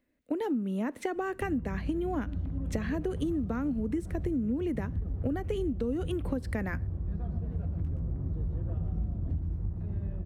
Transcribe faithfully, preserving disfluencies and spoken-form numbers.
ᱚᱱᱟ ᱢᱮᱭᱟᱫ ᱪᱟᱵᱟ ᱟᱠᱟᱱ ᱫᱟᱦᱮ ᱧᱩᱣᱟᱜ ᱡᱟᱦᱟᱸ ᱫᱚ ᱤᱧ ᱵᱟᱝ ᱦᱩᱫᱤᱥ ᱠᱟᱛᱮᱧ ᱧᱩ ᱞᱮᱫᱟ, ᱚᱱᱟᱛᱮ ᱤᱧ ᱫᱚᱭᱚᱜ ᱤᱧ ᱠᱷᱚᱡ ᱠᱟᱱᱟ᱾